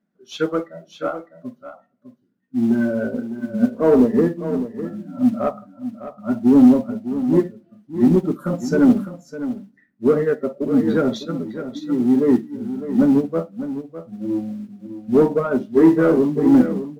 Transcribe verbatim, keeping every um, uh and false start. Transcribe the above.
الشبكة الشبكة المقاولة هذه عندها عندها ديون وقت كبير لمدة خمس سنوات خمس سنوات وهي تقوم بجهة الشبكة في ولاية منوبة منوبة وضع جديدة والمرمى